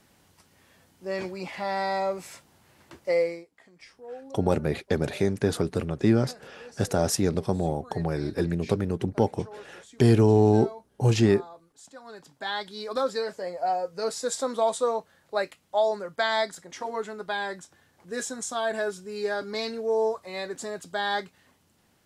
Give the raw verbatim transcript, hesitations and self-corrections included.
Como emergentes o alternativas, estaba siguiendo como, como el, el minuto a minuto un poco. Pero, oye... This inside has the uh, manual and it's in its bag.